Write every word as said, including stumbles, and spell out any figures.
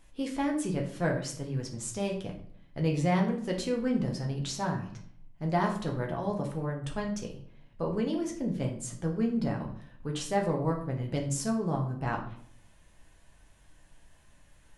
He fancied at first that he was mistaken, and examined the two windows on each side, and afterward all the four and twenty. But when he was convinced that the window, which several workmen had been so long about